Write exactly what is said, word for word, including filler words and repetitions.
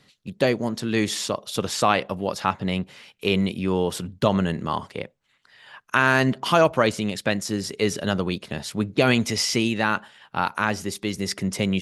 You don't want to lose so, sort of sight of what's happening in your sort of dominant market. And high operating expenses is another weakness. We're going to see that uh, as this business continues